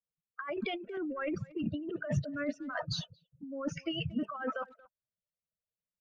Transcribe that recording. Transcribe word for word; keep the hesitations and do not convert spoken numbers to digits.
I tend to avoid speaking to customers much, mostly because of